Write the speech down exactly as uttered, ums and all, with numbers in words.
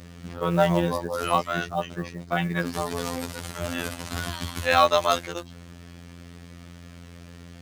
Önden gelirsiniz. Ben girerim. E adam arkadan.